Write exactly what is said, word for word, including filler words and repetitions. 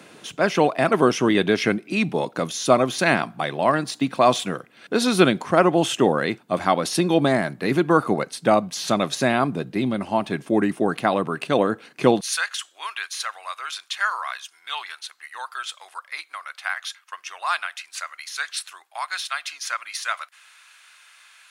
Special Anniversary Edition ebook of Son of Sam by Lawrence D. Klausner. This is an incredible story of how a single man, David Berkowitz, dubbed Son of Sam, the demon-haunted forty-four caliber killer, killed six, wounded several others, and terrorized millions of New Yorkers over eight known attacks from July nineteen seventy-six through August nineteen seventy-seven.